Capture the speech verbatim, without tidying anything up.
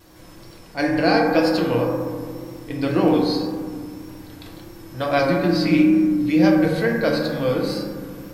I'll drag customer in the rows. Now as you can see, we have different customers